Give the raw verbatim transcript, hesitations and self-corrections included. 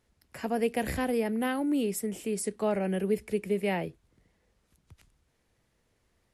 Cafodd ei garcharu am naw mis yn Llys y Goron yr Wyddgrug ddydd Iau.